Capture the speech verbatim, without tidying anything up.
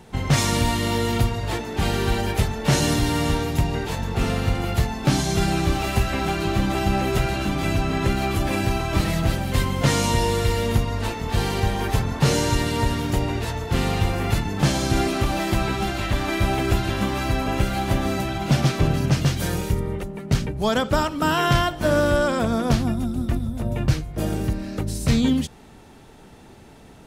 What about my love? Seems